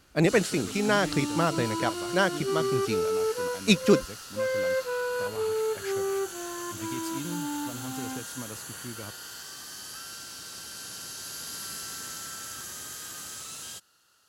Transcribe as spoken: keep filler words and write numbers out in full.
อันนี้เป็นสิ่งที่น่าคิดมากเลยนะครับน่าคิดมากจริงๆอีกจุด